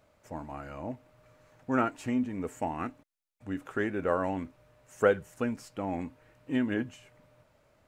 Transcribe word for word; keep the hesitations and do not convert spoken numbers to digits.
Form I O. We're not changing the font. We've created our own Fred Flintstone image.